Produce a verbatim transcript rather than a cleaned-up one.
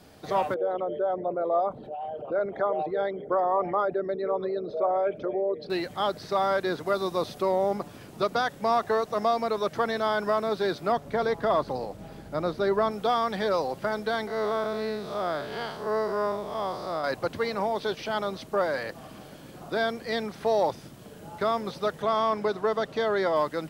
Up and down and down the Miller. Then comes Yank Brown, My Dominion on the inside. Towards the outside is Weather the Storm. The back marker at the moment of the twenty-nine runners is Knockkelly Castle. And as they run downhill, Fandango between horses Shannon Spray. Then in fourth comes the Clown with River Kerryog. And